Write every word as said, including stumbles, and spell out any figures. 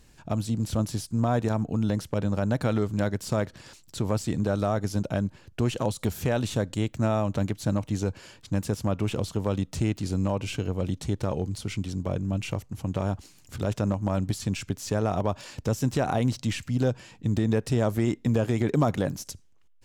am siebenundzwanzigsten Mai. Die haben unlängst bei den Rhein-Neckar-Löwen ja gezeigt, zu was sie in der Lage sind. Ein durchaus gefährlicher Gegner. Und dann gibt es ja noch diese, ich nenne es jetzt mal durchaus Rivalität, diese nordische Rivalität da oben zwischen diesen beiden Mannschaften. Von daher vielleicht dann nochmal ein bisschen spezieller. Aber das sind ja eigentlich die Spiele, in denen der T H W in der Regel immer glänzt.